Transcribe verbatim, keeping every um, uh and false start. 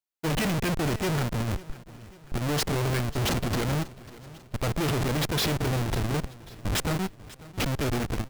Cualquier intento de quiebra en nuestro orden constitucional, el Partido Socialista siempre va a defender el Estado, es un territorio.